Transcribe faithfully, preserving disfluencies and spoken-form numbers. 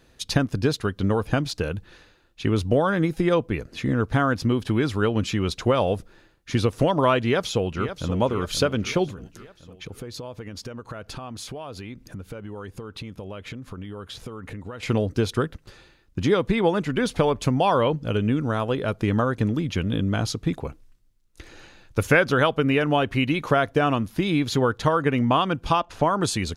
tenth District in North Hempstead. She was born in Ethiopia. She and her parents moved to Israel when she was twelve. She's a former I D F soldier and the mother of seven children. She'll face off against Democrat Tom Suozzi in the February thirteenth election for New York's third congressional district. The G O P will introduce Pilip tomorrow at a noon rally at the American Legion in Massapequa. The feds are helping the N Y P D crack down on thieves who are targeting mom-and-pop pharmacies